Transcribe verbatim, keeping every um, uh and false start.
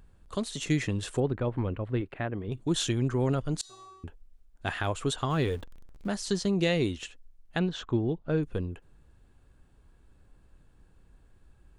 Constitutions for the government of the Academy were soon drawn up and signed. A house was hired, masters engaged, and the school opened.